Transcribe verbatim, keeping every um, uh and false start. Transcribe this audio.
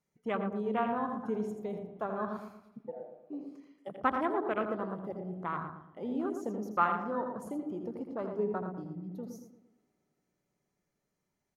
ti ammirano, ti rispettano. Parliamo però della maternità. Io, se non sbaglio, ho sentito che tu hai due bambini, giusto?